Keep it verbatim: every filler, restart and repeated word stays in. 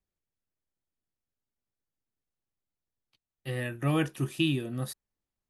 Eh, Robert Trujillo, no sé.